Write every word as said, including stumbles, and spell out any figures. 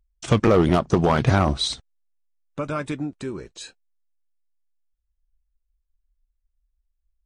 For blowing up the White House. But I didn't do it.